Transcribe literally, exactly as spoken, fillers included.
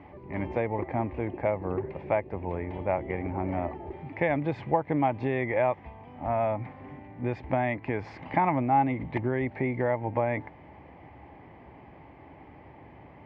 and it's able to come through cover effectively without getting hung up. Okay, I'm just working my jig out. Uh, this bank is kind of a ninety degree pea gravel bank.